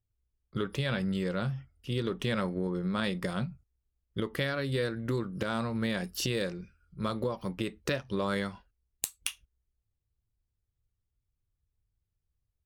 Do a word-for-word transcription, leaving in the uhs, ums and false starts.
lutino anyira ki lutino awobe ma i gang, lukero yel dul dano me acel ma gwokogi tek loyo.